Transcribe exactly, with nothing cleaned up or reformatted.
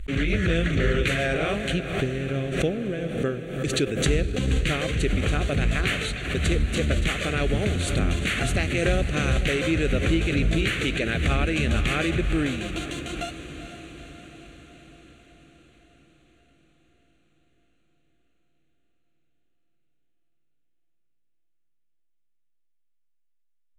Remember that I'll keep it on forever. It's to the tip, top, tippy top of the house. The tip, tip, and top, and I won't stop. I stack it up high, baby, to the peakity peak peak, and I party in the hottie debris.